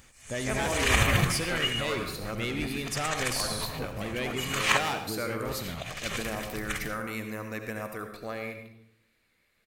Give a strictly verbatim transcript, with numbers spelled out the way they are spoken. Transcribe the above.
that you have to be considering, hey, maybe Ian Thomas, maybe I give him a shot. Have been out there journeying them. They've been out there playing.